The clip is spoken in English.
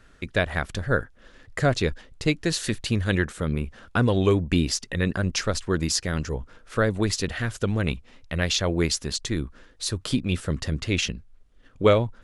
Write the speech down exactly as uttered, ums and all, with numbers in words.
Take that half to her. Katya, take this fifteen hundred from me. I'm a low beast and an untrustworthy scoundrel, for I've wasted half the money, and I shall waste this too, so keep me from temptation. Well,